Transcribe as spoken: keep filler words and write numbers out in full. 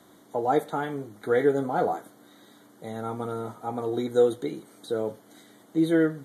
a lifetime greater than my life, and I'm gonna I'm gonna leave those be. So these are